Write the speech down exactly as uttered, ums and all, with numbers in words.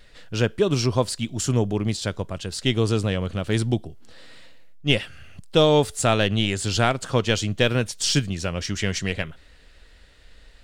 że Piotr Żuchowski usunął burmistrza Kopaczewskiego ze znajomych na Facebooku. Nie, to wcale nie jest żart, chociaż internet trzy dni zanosił się śmiechem.